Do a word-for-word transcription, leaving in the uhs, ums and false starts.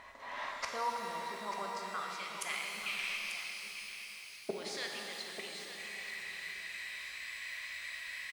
所以我可能是透过织毛线在我设定的成品。